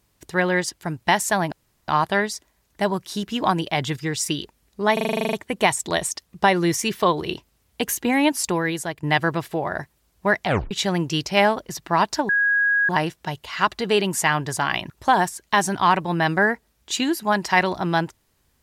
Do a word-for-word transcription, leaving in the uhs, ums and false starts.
Thrillers from best-selling authors that will keep you on the edge of your seat. Like The Guest List by Lucy Foley. Experience stories like never before, where every chilling detail is brought to life by captivating sound design. Plus, as an Audible member, choose one title a month